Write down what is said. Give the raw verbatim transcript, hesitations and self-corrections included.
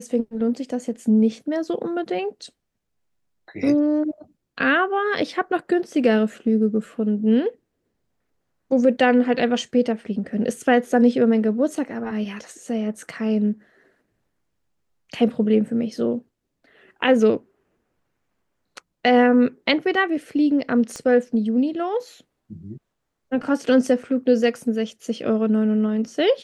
Deswegen lohnt sich das jetzt nicht mehr so unbedingt. Okay. Mm, Aber ich habe noch günstigere Flüge gefunden, wo wir dann halt einfach später fliegen können. Ist zwar jetzt dann nicht über meinen Geburtstag, aber ja, das ist ja jetzt kein, kein Problem für mich so. Also, ähm, entweder wir fliegen am zwölften Juni los, Mhm. dann kostet uns der Flug nur sechsundsechzig Euro neunundneunzig.